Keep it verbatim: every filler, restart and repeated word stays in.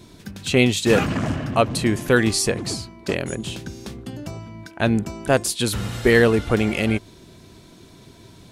changed it up to thirty-six damage. And that's just barely putting any